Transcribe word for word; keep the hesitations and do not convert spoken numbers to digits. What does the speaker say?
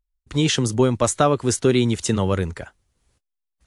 крупнейшим сбоем поставок в истории нефтяного рынка.